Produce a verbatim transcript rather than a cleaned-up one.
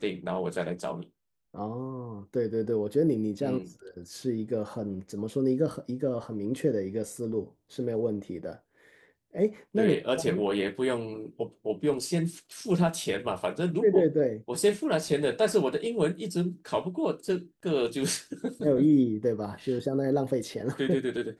定，然后我再来找你。哦，对对对，我觉得你你这样子是一个很、嗯、怎么说呢，一个很一个很明确的一个思路是没有问题的。哎，那你对，而且我也不用我我不用先付他钱嘛，反正如对对果对，我先付了钱的，但是我的英文一直考不过，这个就是 没有意义，对吧？就相当于浪费钱了。对对对对对